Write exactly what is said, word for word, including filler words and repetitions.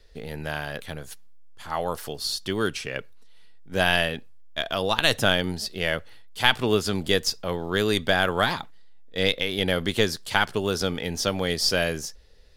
in that kind of powerful stewardship that a lot of times, you know, capitalism gets a really bad rap, you know, because capitalism in some ways says,